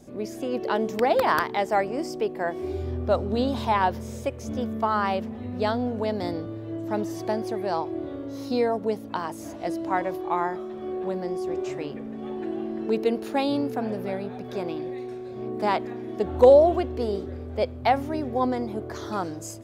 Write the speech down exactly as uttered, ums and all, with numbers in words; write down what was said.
received Andrea as our youth speaker, but we have sixty-five young women from Spencerville here with us as part of our women's retreat. We've been praying from the very beginning that the goal would be that every woman who comes